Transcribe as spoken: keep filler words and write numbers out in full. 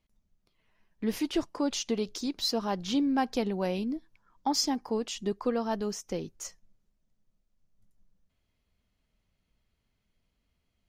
Le futur coach de l'équipe sera Jim McElwain, ancien coach de Colorado State.